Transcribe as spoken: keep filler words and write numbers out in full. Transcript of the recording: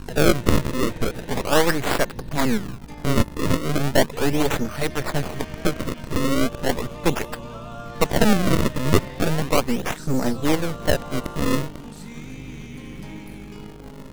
had already set upon that odious and hypersensitive person that was Fidget. But then, the botanist whom I really thought